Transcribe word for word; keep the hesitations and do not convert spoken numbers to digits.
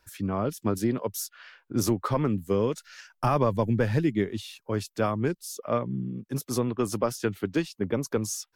Finals. Mal sehen, ob es so kommen wird. Aber warum behellige ich euch damit? Ähm, insbesondere, Sebastian, für dich eine ganz, ganz